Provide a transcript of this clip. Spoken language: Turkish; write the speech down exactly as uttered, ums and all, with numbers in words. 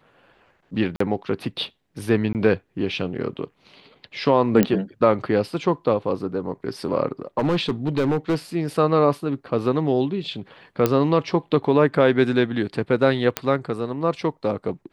bir demokratik zeminde yaşanıyordu. Şu andaki Hı hı. kıyasla çok daha fazla demokrasi vardı. Ama işte bu demokrasi insanlar aslında bir kazanım olduğu için kazanımlar çok da kolay kaybedilebiliyor. Tepeden yapılan kazanımlar çok daha